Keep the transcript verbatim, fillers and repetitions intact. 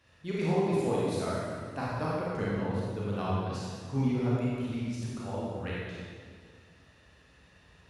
You behold before you start that Doctor Primrose, the monogamist, whom you have been pleased to call great.